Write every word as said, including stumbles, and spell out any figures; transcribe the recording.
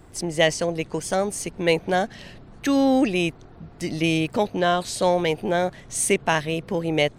L'optimisation de l'éco-centre, c'est que maintenant, tous les, les conteneurs sont maintenant séparés pour y mettre